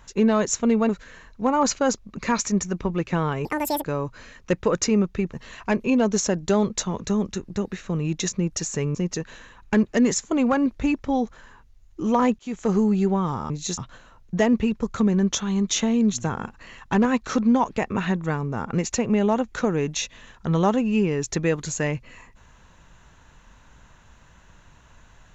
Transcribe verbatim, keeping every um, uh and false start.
You know, it's funny, when when I was first cast into the public eye, all those years ago, they put a team of people, and, you know, they said, don't talk, don't don't be funny, you just need to sing. Need to, and, and it's funny, when people like you for who you are, you just, then people come in and try and change that. And I could not get my head around that. And it's taken me a lot of courage and a lot of years to be able to say,